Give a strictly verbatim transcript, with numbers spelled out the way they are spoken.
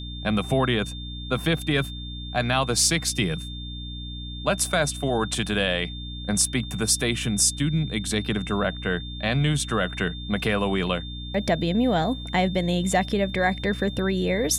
and the fortieth, the fiftieth, and now the sixtieth. Let's fast forward to today and speak to the station's student executive director and news director, Michaela Wheeler. At W M U L, I have been the executive director for three years,